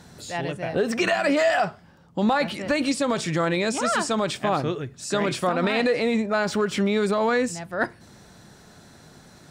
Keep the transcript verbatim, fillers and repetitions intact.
That is it. Let's get out of here. Well, Mike, thank you so much for joining us. Yeah. This is so much fun. Absolutely. So Great. much fun. So Amanda, much. any last words from you as always? Never.